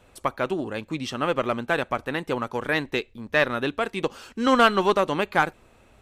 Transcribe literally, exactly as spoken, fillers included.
spaccatura in cui diciannove parlamentari appartenenti a una corrente interna del partito non hanno votato McCarthy